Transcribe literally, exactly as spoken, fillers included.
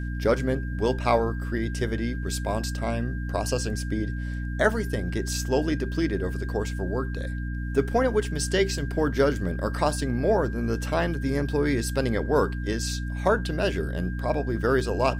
Judgment, willpower, creativity, response time, processing speed, everything gets slowly depleted over the course of a workday. The point at which mistakes and poor judgment are costing more than the time that the employee is spending at work is hard to measure and probably varies a lot